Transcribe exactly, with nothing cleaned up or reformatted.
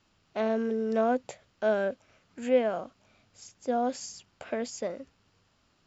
am not a real salesperson.